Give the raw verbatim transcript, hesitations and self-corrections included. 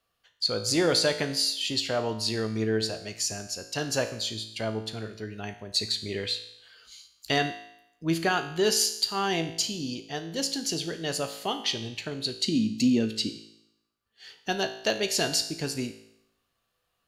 So at zero seconds, she's traveled zero meters. That makes sense. At ten seconds, she's traveled two hundred thirty-nine point six meters. And we've got this time t, and distance is written as a function in terms of t, d of t. And that, that makes sense because the